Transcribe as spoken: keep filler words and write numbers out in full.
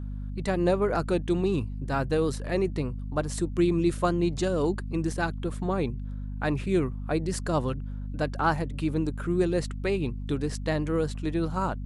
It had never occurred to me that there was anything but a supremely funny joke in this act of mine, and here I discovered that I had given the cruelest pain to this tenderest little heart.